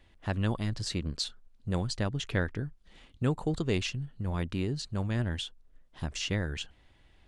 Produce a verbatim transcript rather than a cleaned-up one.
have no antecedents, no established character, no cultivation, no ideas, no manners, have shares.